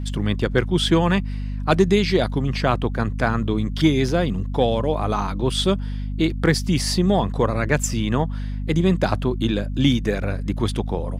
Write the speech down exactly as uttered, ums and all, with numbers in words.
strumenti a percussione. Adedeje ha cominciato cantando in chiesa, in un coro a Lagos, e prestissimo, ancora ragazzino, è diventato il leader di questo coro.